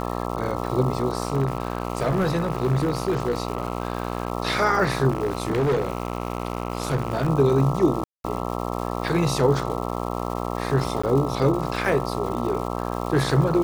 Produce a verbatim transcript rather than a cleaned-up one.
呃，普罗米修斯，咱们先从普罗米修斯说起吧。他是我觉得很难得的右中，他跟小丑是好莱坞好莱坞太左翼了，就什么都